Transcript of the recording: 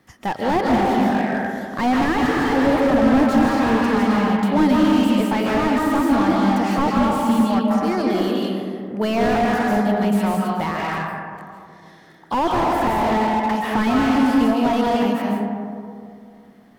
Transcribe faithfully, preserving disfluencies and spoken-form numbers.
that led me here. I imagine I would have a much harder time in my twenties if I had someone to help me see more clearly where I was holding myself back. All that said, I finally feel like I've